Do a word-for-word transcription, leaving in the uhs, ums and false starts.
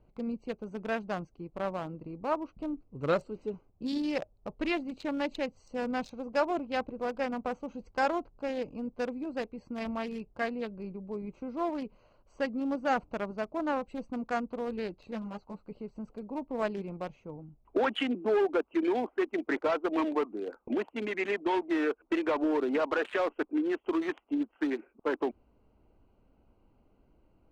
Комитета за гражданские права Андрей Бабушкин. Здравствуйте. И прежде чем начать наш разговор, я предлагаю нам послушать короткое интервью, записанное моей коллегой Любовью Чужовой с одним из авторов закона об общественном контроле, членом Московской Хельсинской группы Валерием Борщевым. Очень долго тянул с этим приказом эм вэ дэ. Мы с ними вели долгие переговоры. Я обращался к министру юстиции по этому.